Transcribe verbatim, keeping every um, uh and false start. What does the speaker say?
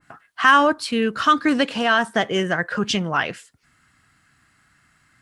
how to conquer the chaos that is our coaching life.